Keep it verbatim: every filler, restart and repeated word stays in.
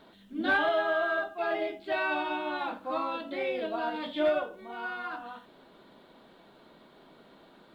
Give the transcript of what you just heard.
На полицях ходила чума.